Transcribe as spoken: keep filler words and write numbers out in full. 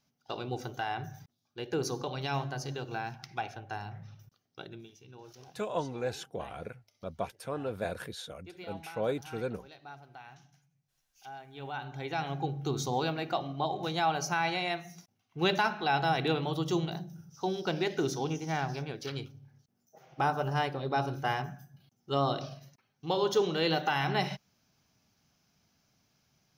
cộng với một phần tám. Lấy từ số cộng với nhau ta sẽ được là bảy phần tám. Vậy thì mình sẽ nối với lại. To onglau sgwâr, mae baton y ferch isod yn troi trwyddyn nhw. À, nhiều bạn thấy rằng nó cùng tử số em lấy cộng mẫu với nhau là sai nhé em. Nguyên tắc là ta phải đưa về mẫu số chung nữa, không cần biết tử số như thế nào, em hiểu chưa nhỉ? ba phần hai cộng với ba phần tám. Rồi, mẫu số chung ở đây là tám này.